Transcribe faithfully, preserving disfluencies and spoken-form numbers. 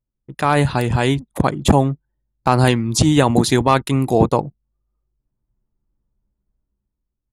街係喺葵涌，但係唔知有無小巴經嗰度